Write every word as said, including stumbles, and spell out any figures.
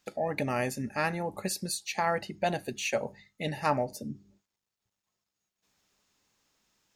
to organize an annual Christmas charity benefit show in Hamilton.